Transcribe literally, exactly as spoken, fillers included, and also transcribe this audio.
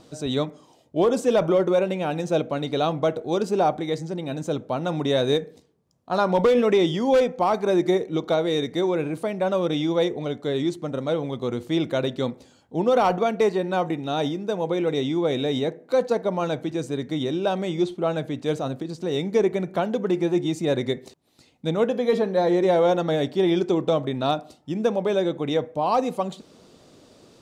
செய்யும். ஒரு சில ப்ளோட்வேரை நீங்கள் அன்இன்ஸ்டால் பண்ணிக்கலாம், பட் ஒரு சில அப்ளிகேஷன்ஸை நீங்கள் அன்இன்ஸ்டால் பண்ண முடியாது. ஆனால் மொபைலினுடைய யூஐ பார்க்குறதுக்கு லுக்காகவே இருக்குது. ஒரு ரிஃபைண்டான ஒரு யூஐ உங்களுக்கு யூஸ் பண்ணுற மாதிரி உங்களுக்கு ஒரு ஃபீல் கிடைக்கும். இன்னொரு அட்வான்டேஜ் என்ன அப்படின்னா, இந்த மொபைலுடைய யூஐயில் எக்கச்சக்கமான ஃபீச்சர்ஸ் இருக்குது. எல்லாமே யூஸ்ஃபுல்லான ஃபீச்சர்ஸ். அந்த ஃபீச்சர்ஸில் எங்கே இருக்குன்னு கண்டுபிடிக்கிறதுக்கு ஈஸியாக இருக்குது. இந்த நோட்டிஃபிகேஷன் ஏரியாவை நம்ம கீழே இழுத்து விட்டோம் அப்படின்னா இந்த மொபைலில் இருக்கக்கூடிய பாதி ஃபங்க்ஷன்